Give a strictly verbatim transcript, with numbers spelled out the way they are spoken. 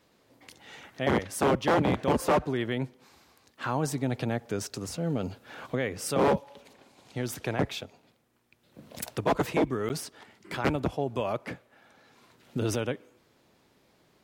Anyway, so journey, don't stop believing. How is he going to connect this to the sermon? Okay, so here's the connection. The book of Hebrews, kind of the whole book, there's a